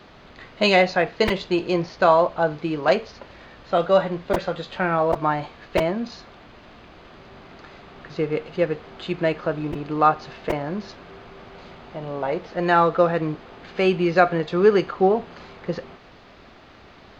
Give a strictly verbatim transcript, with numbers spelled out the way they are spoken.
Hey guys, so I finished the install of the lights. So I'll go ahead and first I'll just turn on all of my fans. Because if, if you have a cheap nightclub, you need lots of fans and lights. And now I'll go ahead and fade these up, and it's really cool because